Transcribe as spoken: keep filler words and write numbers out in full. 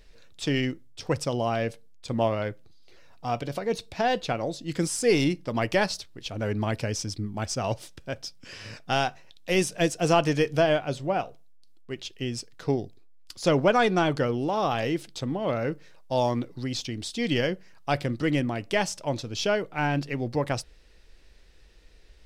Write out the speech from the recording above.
to Twitter Live tomorrow. Uh, but if I go to paired channels, you can see that my guest, which I know in my case is myself, but uh, is has, has added it there as well, which is cool. So when I now go live tomorrow on Restream Studio, I can bring in my guest onto the show and it will broadcast